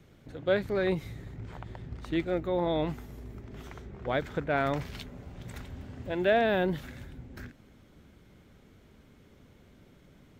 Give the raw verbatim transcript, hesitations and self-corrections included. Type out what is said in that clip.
So basically, she's gonna go home, wipe her down, and then